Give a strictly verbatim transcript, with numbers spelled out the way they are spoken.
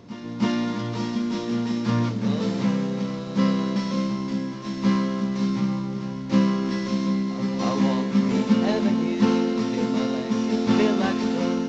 I walk the avenue, feel my legs, feel like a